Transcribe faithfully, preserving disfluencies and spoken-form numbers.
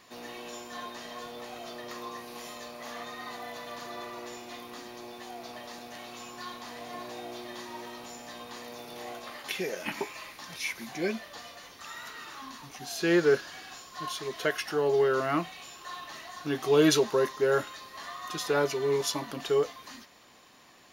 Okay, that should be good. You can see the nice little texture all the way around. And the glaze will break there. Just adds a little something to it.